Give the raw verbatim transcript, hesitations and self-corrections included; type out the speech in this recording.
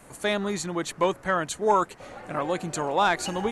families in which both parents work and are looking to relax on the weekend.